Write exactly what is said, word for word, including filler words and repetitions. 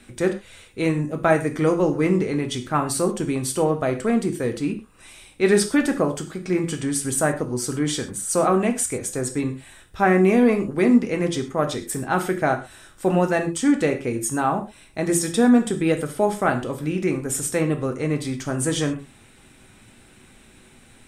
in by the Global Wind Energy Council to be installed by twenty thirty, it is critical to quickly introduce recyclable solutions. So our next guest has been pioneering wind energy projects in Africa for more than two decades now and is determined to be at the forefront of leading the sustainable energy transition